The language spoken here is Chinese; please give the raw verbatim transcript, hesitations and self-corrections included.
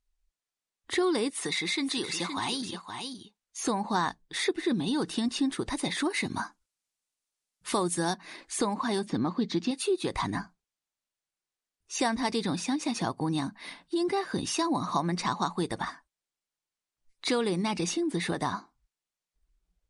周雷此时甚至有些怀疑，怀疑宋画是不是没有听清楚他在说什么？否则，宋画又怎么会直接拒绝他呢？像她这种乡下小姑娘，应该很向往豪门茶话会的吧？周磊耐着性子说道：“